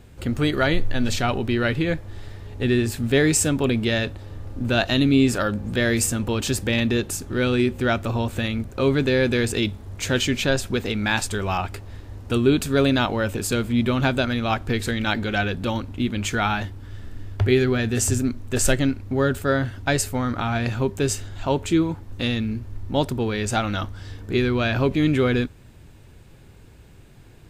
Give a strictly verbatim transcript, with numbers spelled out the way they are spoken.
complete right, and the shout will be right here. It is very simple to get. The enemies are very simple. It's just bandits really throughout the whole thing. Over there, there's a treasure chest with a master lock. The loot's really not worth it, so if you don't have that many lockpicks or you're not good at it, don't even try. But either way, this is the second word for ice form. I hope this helped you in multiple ways. I don't know. But either way, I hope you enjoyed it.